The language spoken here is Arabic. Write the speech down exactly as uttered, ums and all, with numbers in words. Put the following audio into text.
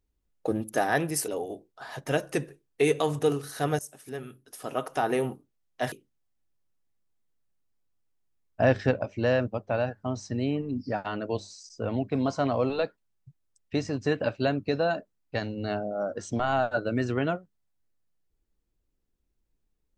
كنت عندي سؤال، لو هترتب ايه افضل خمس افلام اتفرجت عليهم اخي. اخر افلام اتفرجت عليها خمس سنين، يعني بص ممكن مثلا اقول لك في سلسله افلام كده كان آه، اسمها ذا ميز رينر.